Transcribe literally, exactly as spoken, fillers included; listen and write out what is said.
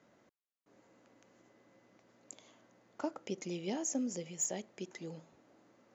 как петлевязом завязать петлю